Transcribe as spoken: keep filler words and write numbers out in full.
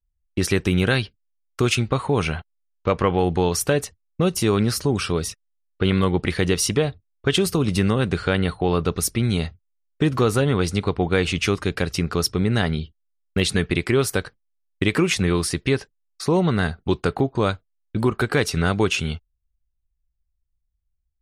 Если это и не рай, то очень похоже. Попробовал было встать, но тело не слушалось. Понемногу приходя в себя, почувствовал ледяное дыхание холода по спине. Перед глазами возникла пугающе четкая картинка воспоминаний. Ночной перекресток, перекрученный велосипед, сломанная, будто кукла, фигурка Кати на обочине.